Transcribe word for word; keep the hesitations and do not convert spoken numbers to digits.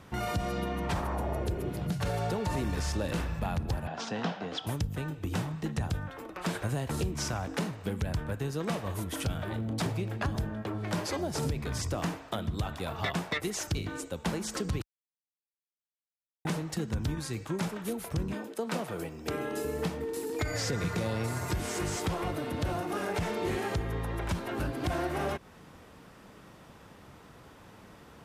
Don't be misled by what I said. There's one thing beyond a doubt, that inside every rapper there's a lover who's trying to get out. So let's make a start, unlock your heart. This is the place to be. Into the music groove, you'll bring out the lover in me. Sing again. This is for the lover in you, the lover.